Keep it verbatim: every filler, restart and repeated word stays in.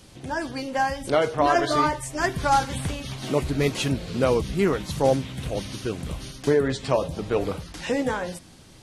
No windows, no privacy, no lights, no privacy. Not to mention no appearance from Todd the Builder. Where is Todd the Builder? Who knows?